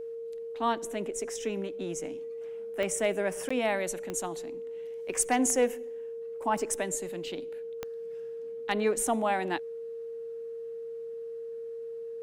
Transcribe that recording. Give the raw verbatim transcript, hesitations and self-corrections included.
Clients think it's extremely easy. They say there are three areas of consulting: expensive, quite expensive, and cheap. And you're somewhere in that